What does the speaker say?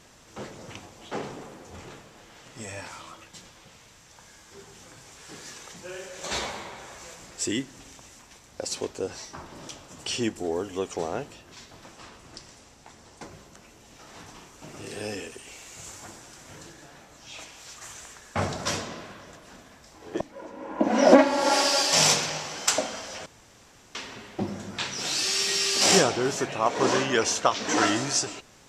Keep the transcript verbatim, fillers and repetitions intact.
Yeah. See? That's what the keyboard looked like. Yay. Yeah, there's the top of the uh, stock trees.